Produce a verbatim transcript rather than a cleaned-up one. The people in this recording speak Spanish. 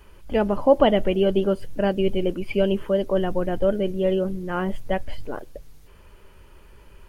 Trabajó para periódicos, radio y televisión y fue colaborador del diario "Nya Deutschland".